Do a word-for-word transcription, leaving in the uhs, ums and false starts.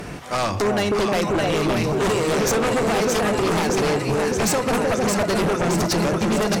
Oh. two ninety-five na yun. So, magbabayad sa three hundred. So, sobrang pagmamadali mo, hindi na